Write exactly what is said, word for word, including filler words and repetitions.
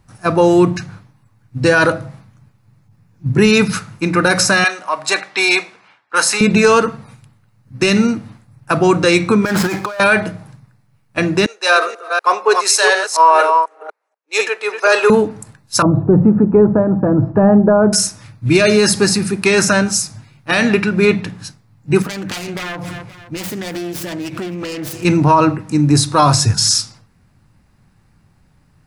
about their brief introduction, objective, procedure, then about the equipments required, and then their composition or nutritive value, some specifications and standards, B I S specifications, and little bit different kind of machineries and equipments involved in this process.